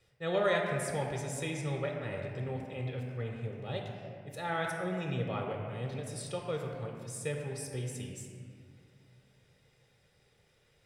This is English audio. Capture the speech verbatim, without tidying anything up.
Now, Warriatkin Swamp is a seasonal wetland at the north end of Green Hill Lake. It's Ararat's only nearby wetland and it's a stopover point for several species.